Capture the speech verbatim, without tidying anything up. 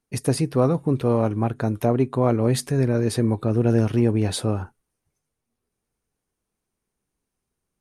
Está situado junto al mar Cantábrico al oeste de la desembocadura del río Biasoa.